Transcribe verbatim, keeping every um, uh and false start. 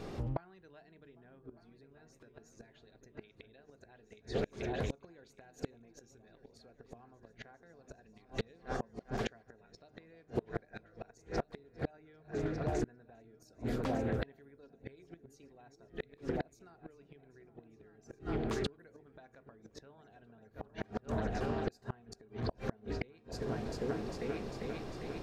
Finally, to let anybody know who's using this that this is actually up-to-date data, let's add a date to it. Luckily, our stats data makes this available. So at the bottom of our tracker, let's add a new div called tracker last updated. We're going to add our last updated value, and then the value itself. And if you reload the page, we can see last updated. That's not really human readable either, is it? So we're going to open back up our util and add another function. This time it's going to be called friendly state. Friendly state, state, state.